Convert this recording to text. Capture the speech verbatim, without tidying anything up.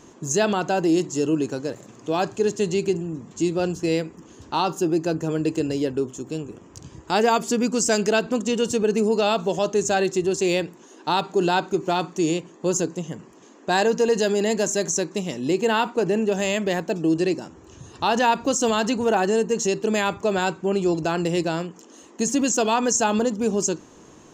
जय माता दी जरूर लिखा करें। तो आज कृष्ण जी के जीवन से आप सभी का घमंड के नैया डूब चुकेंगे। आज आप सभी को सकारात्मक चीज़ों से वृद्धि होगा, बहुत ही सारी चीज़ों से आपको लाभ की प्राप्ति हो सकते हैं। पैरों तले जमीनें घसक सकते हैं, लेकिन आपका दिन जो है बेहतर गुजरेगा। आज आपको सामाजिक व राजनीतिक क्षेत्र में आपका महत्वपूर्ण योगदान रहेगा। किसी भी सभा में सम्मानित भी हो सकता